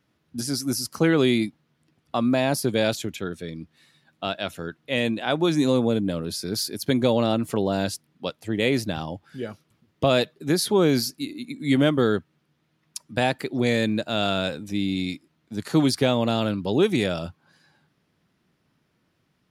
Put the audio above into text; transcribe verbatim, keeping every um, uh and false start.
This is this is clearly a massive astroturfing uh, effort, and I wasn't the only one to notice this. It's been going on for the last what three days now. Yeah, but this was you remember back when uh, the the coup was going on in Bolivia.